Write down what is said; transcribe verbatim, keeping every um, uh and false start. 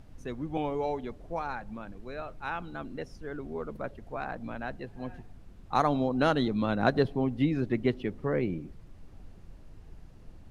Say, we want all your quiet money. Well, I'm not necessarily worried about your quiet money. I just want you, I don't want none of your money. I just want Jesus to get your praise.